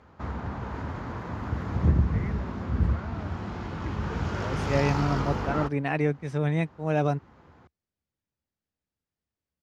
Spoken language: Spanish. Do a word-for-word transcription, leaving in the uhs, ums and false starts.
Si había unos mods tan ordinarios que se ponían como la pantalla.